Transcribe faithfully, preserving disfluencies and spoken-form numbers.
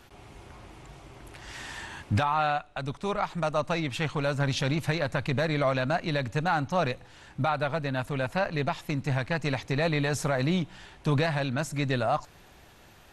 دعا الدكتور أحمد الطيب شيخ الأزهر الشريف هيئة كبار العلماء إلى اجتماع طارئ بعد غد الثلاثاء لبحث انتهاكات الاحتلال الإسرائيلي تجاه المسجد الأقصى.